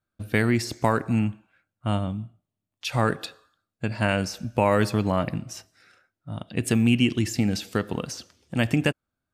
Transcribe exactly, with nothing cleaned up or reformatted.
very Spartan um, chart that has bars or lines, uh, it's immediately seen as frivolous. And I think that